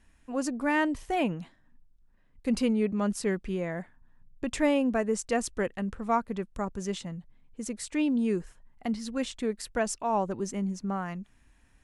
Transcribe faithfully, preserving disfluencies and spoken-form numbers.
was a grand thing," continued Monsieur Pierre, betraying by this desperate and provocative proposition his extreme youth and his wish to express all that was in his mind.